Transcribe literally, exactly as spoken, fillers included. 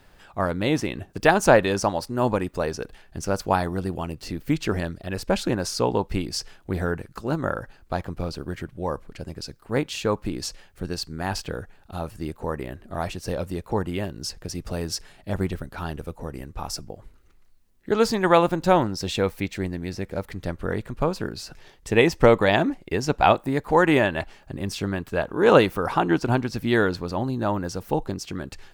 are amazing. The downside is almost nobody plays it, and so that's why I really wanted to feature him, and especially in a solo piece. We heard Glimmer by composer Richard Warp, which I think is a great showpiece for this master of the accordion, or I should say of the accordions, because he plays every different kind of accordion possible. You're listening to Relevant Tones, a show featuring the music of contemporary composers. Today's program is about the accordion, an instrument that really for hundreds and hundreds of years was only known as a folk instrument